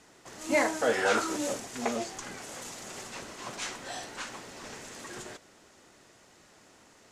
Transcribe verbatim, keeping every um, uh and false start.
Here. Probably rice or something. Who knows?